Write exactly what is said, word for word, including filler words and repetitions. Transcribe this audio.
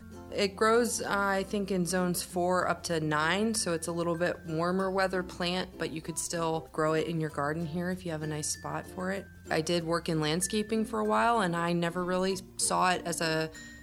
It grows, uh, I think, in zones four up to nine, so it's a little bit warmer weather plant, but you could still grow it in your garden here if you have a nice spot for it. I did work in landscaping for a while, and I never really saw it as a